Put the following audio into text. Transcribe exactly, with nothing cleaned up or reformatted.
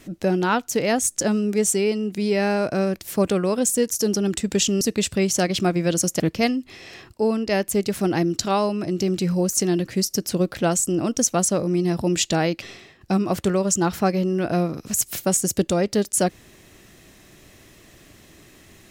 Bernard zuerst. Ähm, wir sehen, wie er äh, vor Dolores sitzt in so einem typischen Gespräch, sage ich mal, wie wir das aus der Welt kennen. Und er erzählt ihr von einem Traum, in dem die Hosts ihn an der Küste zurücklassen und das Wasser um ihn herum steigt. Ähm, auf Dolores Nachfrage hin, äh, was, was das bedeutet, sagt